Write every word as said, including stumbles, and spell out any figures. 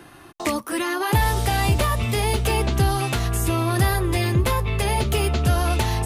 僕らは何回だってきっとそうなんねんだってきっと